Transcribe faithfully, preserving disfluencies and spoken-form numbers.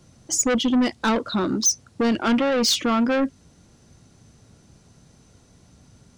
legitimate outcomes when under a stronger